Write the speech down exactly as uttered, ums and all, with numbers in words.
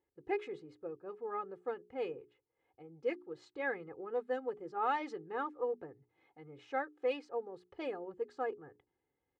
The pictures he spoke of were on the front page, and Dick was staring at one of them with his eyes and mouth open, and his sharp face almost pale with excitement.